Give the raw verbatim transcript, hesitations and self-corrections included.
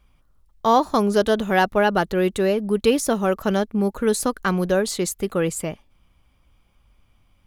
অসংযত ধৰা পৰা বাতৰিটোৱে গোটেই চহৰখনত মুখৰোচক আমোদৰ সৃষ্টি কৰিছে